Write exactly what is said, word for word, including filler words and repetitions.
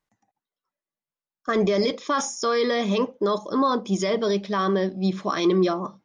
An der Litfaßsäule hängt noch immer dieselbe Reklame wie vor einem Jahr.